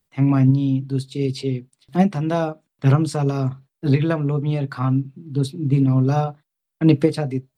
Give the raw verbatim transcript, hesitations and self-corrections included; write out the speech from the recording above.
थ्याङमानी दुस्चे छे अनि धन्दा धर्मशाला रिगलम लोमियर खान दुस दिनौला अनि पेछा दित